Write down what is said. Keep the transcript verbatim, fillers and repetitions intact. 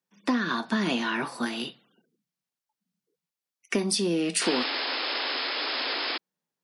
大败而回。根据楚